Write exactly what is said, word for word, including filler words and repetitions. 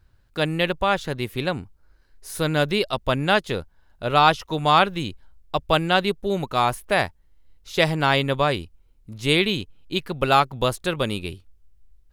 कन्नड़ भाशा दी फिल्म सनदी अपन्ना च राजकुमार दी अपन्ना दी भूमका आस्तै शहनाई नभाई, जेह्‌ड़ी इक ब्लाकबस्टर बनी गेई।